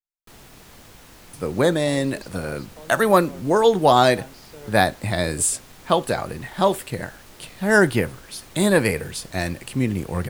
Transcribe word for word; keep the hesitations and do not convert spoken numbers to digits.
the women, the everyone worldwide that has helped out in healthcare, caregivers, innovators, and community organizers.